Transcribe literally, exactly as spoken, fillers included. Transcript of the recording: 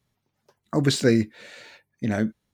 obviously, you know,